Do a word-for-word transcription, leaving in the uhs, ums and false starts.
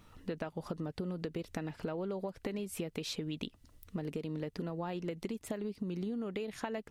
د دغه خدماتونو د بیرته نښلولو غوښتنې زیاتې شوې دي. ملګری ملتونه وايي ل درې څلوېښت میلیونو ډیر خلک